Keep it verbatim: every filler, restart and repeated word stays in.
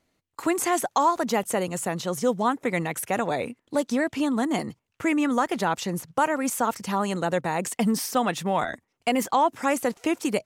Quince has all the jet-setting essentials you'll want for your next getaway, like European linen, premium luggage options, buttery soft Italian leather bags, and so much more. And is all priced at fifty to